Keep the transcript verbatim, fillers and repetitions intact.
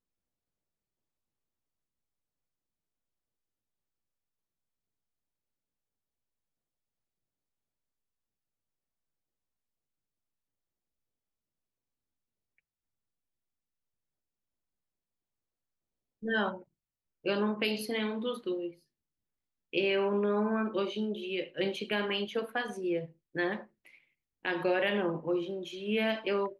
Não, eu não penso em nenhum dos dois. Eu não, hoje em dia, antigamente eu fazia, né? Agora não. Hoje em dia eu